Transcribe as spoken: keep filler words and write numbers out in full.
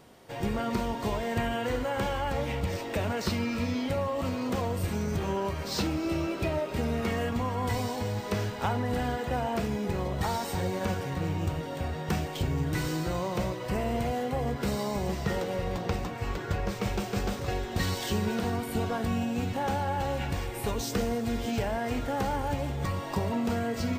今も越えられない悲しい夜を過ごしてても雨上がりの朝焼けに君の手を取って君のそばにいたいそして向き合いたいこんな時